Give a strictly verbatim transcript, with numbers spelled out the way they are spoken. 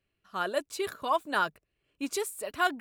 حالت چھےٚ خوفناک۔ یہ چھےٚ سیٹھاہ